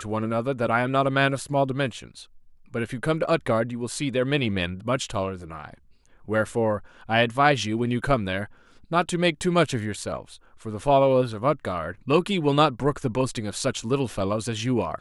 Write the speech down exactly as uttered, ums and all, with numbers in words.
to one another that I am not a man of small dimensions. But if you come to Utgard, you will see there many men much taller than I. Wherefore, I advise you, when you come there, not to make too much of yourselves, for the followers of Utgard, Loki will not brook the boasting of such little fellows as you are.